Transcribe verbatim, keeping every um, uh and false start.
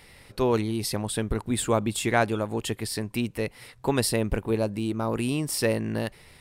Siamo sempre qui su A B C Radio, la voce che sentite come sempre quella di Mauri Insen.